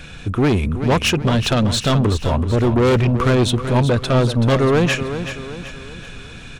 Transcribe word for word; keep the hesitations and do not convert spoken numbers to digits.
agreeing, what should my tongue stumble upon but a word in praise of Gambettar's moderation?